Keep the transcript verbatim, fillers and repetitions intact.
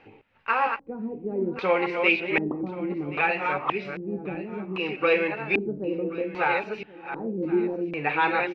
At sorry statement galing sa employment visa hinahanap